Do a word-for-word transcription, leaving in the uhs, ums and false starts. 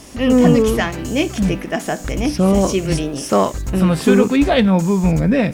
うん、たぬきさんね来てくださってね、うん、久しぶりにそう、うん、その収録以外の部分がね